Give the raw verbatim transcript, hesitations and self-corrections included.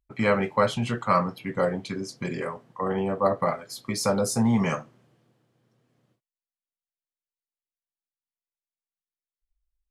If you have any questions or comments regarding to this video or any of our products, please send us an email.